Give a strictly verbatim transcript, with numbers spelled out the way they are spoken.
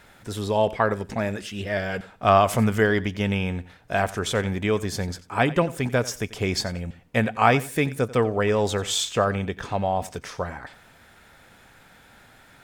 This was all part of a plan that she had uh, from the very beginning after starting to deal with these things. I don't think that's the case anymore. And I think that the rails are starting to come off the track.